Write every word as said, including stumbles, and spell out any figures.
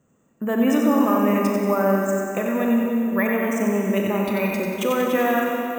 The musical moment was everyone randomly singing Midnight Train to Georgia.